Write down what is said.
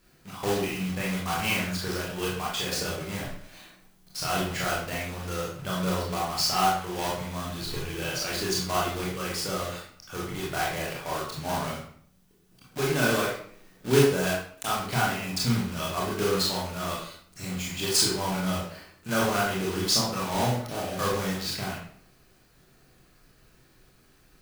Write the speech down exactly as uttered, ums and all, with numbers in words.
hold anything in my hands because I'd lift my chest up again. So I even tried dangling the dumbbells by my side for walking lunges, go do that. So I just did some body weight leg stuff. Hope to get back at it hard tomorrow. But you know, like with that, I'm kind of in tune enough. I've been doing this long enough, in jiu-jitsu long enough, know when I need to leave something alone, or when it just kind of